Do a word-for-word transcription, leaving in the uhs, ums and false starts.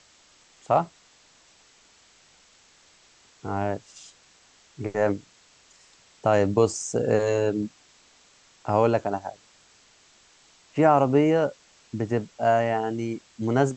صح؟ عاش. جامد. طيب بص، أم، هقول لك على حاجة. في عربية بتبقى يعني مناسبة